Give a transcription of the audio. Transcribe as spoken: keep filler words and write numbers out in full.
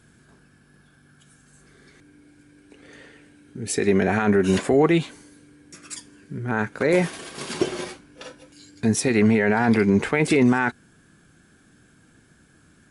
We set him at one hundred forty, mark there, and set him here at one hundred twenty and mark